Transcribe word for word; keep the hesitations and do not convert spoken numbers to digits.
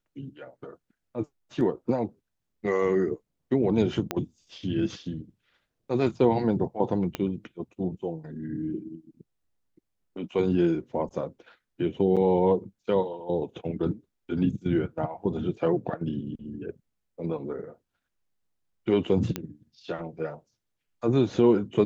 不一样的。那基本那呃，跟我念的是国际企业系，那在这方面的话，他们就是比较注重于呃专业发展，比如说要从人人力资源啊，或者是财务管理等等的，就是专精于一项这样子。那这时候专